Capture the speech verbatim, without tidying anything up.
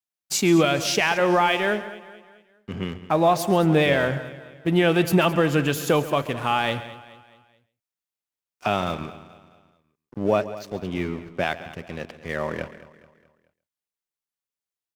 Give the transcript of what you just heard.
to uh, Shadow Rider. Mm-hmm. I lost one there, but you know, its numbers are just so fucking high. Um, what's holding you back from taking it to Peoria?